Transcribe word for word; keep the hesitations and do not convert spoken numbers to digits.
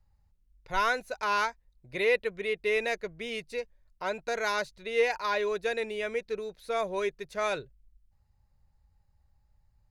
France आ great ब्रिटेनक बीच अन्तर्राष्ट्रीय आयोजन नियमित रूपसँ होइत छल।